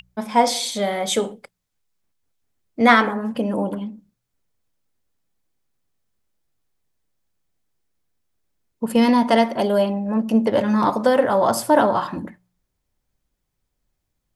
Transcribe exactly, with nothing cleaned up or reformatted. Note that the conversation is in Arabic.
ما فيهاش آه، شوك. ناعمة ممكن نقول يعني. وفي منها ثلاث ألوان، ممكن تبقى لونها أخضر أو أصفر أو أحمر.